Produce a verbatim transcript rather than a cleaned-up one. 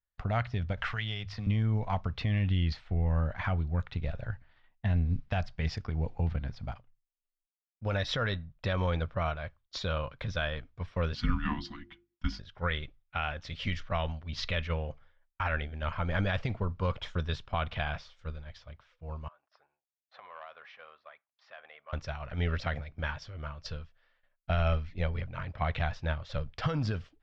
productive, but creates new opportunities for how we work together. And that's basically what Woven is about. When I started demoing the product, so because I, before this interview, I was like, this is great. Uh, it's a huge problem. We schedule, I don't even know how many. I mean, I think we're booked for this podcast for the next like four months. And some of our other shows like seven, eight months out. I mean, we're talking like massive amounts of, of, you know, we have nine podcasts now. So tons of